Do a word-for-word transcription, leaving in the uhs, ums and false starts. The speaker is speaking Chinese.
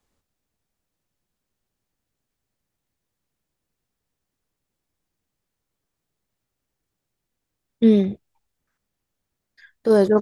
嗯，对，就